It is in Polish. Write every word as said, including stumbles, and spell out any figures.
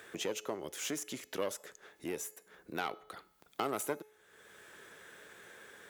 Ucieczką od wszystkich trosk jest nauka. A następnie